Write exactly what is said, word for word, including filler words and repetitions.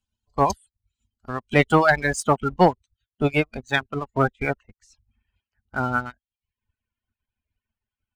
of Plato and Aristotle both, to give example of virtue ethics. Uh,